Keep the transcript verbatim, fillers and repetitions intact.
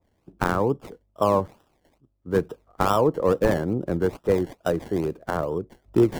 out of the out or in, in this case I see it out, the